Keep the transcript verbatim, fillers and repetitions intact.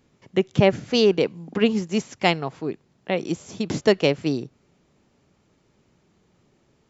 the cafe that brings this kind of food right is hipster cafe